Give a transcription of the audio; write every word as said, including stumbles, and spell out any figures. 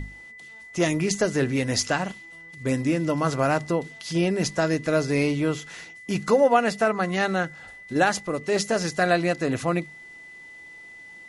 tianguistas del bienestar, vendiendo más barato. ¿Quién está detrás de ellos? ¿Y cómo van a estar mañana las protestas? Está en la línea telefónica